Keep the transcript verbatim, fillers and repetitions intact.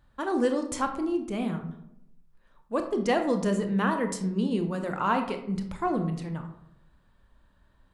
on a little tuppenny down. What the devil does it matter to me whether I get into Parliament or not?